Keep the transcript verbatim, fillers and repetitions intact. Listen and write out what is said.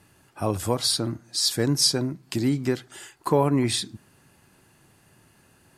halvorsen, svensson, kriger, konus,